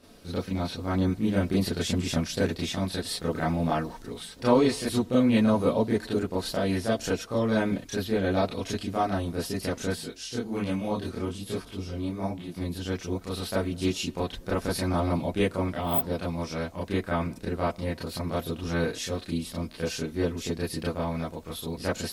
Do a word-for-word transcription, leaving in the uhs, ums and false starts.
z dofinansowaniem milion pięćset osiemdziesiąt cztery tysiące z programu Maluch Plus. To jest zupełnie nowy obiekt, który powstaje za przedszkolem. Przez wiele lat oczekiwana inwestycja przez szczególnie młodych rodziców, którzy nie mogli w Międzyrzeczu pozostawić dzieci pod profesjonalną opieką, a wiadomo, że opieka prywatnie to są bardzo duże środki i stąd też wielu się decydowało na po prostu zaprzestanie